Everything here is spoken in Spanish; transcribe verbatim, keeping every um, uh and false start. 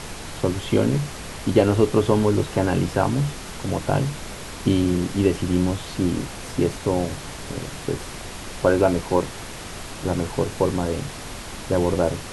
soluciones, y ya nosotros somos los que analizamos como tal y, y decidimos si, si esto, eh, pues, cuál es la mejor, la mejor forma de, de abordar